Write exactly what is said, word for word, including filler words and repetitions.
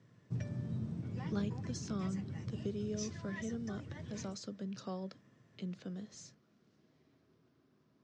Like the song, the video for "Hit 'Em Up" has also been called "infamous".